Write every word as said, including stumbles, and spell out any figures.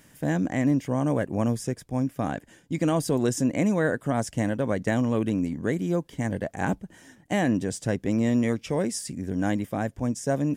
F M and in Toronto at one oh six point five. You can also listen anywhere across Canada by downloading the Radio Canada app and just typing in your choice, either ninety-five point seven